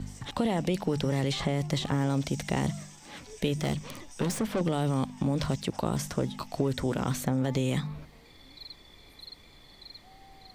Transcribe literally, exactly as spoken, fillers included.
Korábbi kulturális helyettes államtitkár. Péter, összefoglalva mondhatjuk azt, hogy a kultúra a szenvedélye.